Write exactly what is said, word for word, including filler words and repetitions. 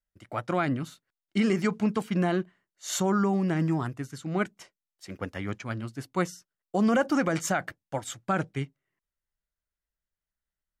veinticuatro años, y le dio punto final solo un año antes de su muerte, cincuenta y ocho años después. Honorato de Balzac, por su parte,